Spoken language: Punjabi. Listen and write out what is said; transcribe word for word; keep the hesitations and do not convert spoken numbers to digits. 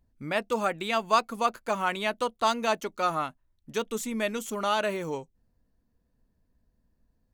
ਮੈਂ ਤੁਹਾਡੀਆਂ ਵੱਖ ਵੱਖ ਕਹਾਣੀਆਂ ਤੋਂ ਤੰਗ ਆ ਚੁੱਕਾ ਹਾਂ ਜੋ ਤੁਸੀਂ ਮੈਨੂੰ ਸੁਣਾ ਰਹੇ ਹੋ